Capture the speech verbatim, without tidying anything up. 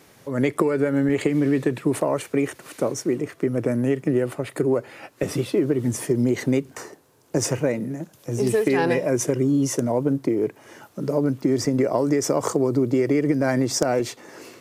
Aber nicht gut, wenn man mich immer wieder darauf anspricht, auf das, weil ich bin mir dann irgendwie fast geruhen. Es ist übrigens für mich nicht ein Rennen. Es ist, ist für mich ein riesen Abenteuer. Und Abenteuer sind ja all die Sachen, wo du dir irgendwann sagst,